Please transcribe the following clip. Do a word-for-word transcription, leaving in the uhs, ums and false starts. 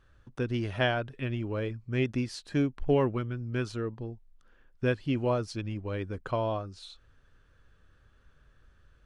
that he had anyway made these two poor women miserable, that he was anyway the cause.